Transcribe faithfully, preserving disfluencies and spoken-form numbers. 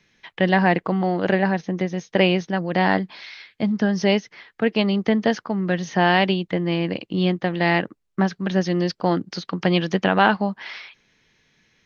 relajar como relajarse ante ese estrés laboral. Entonces, ¿por qué no intentas conversar y tener y entablar más conversaciones con tus compañeros de trabajo?